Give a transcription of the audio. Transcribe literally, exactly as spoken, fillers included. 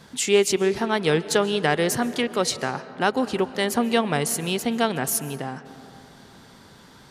주의 집을 향한 열정이 나를 삼킬 것이다 라고 기록된 성경 말씀이 생각났습니다.